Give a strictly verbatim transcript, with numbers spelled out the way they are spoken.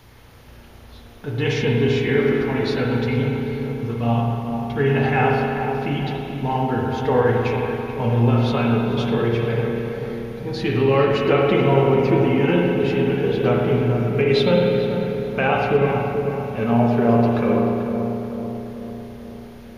addition this year for twenty seventeen with about three and a half feet longer storage on the left side of the storage bay. You can see the large ducting all the way through the unit. This unit is ducting in the basement, bathroom, and all throughout the cove.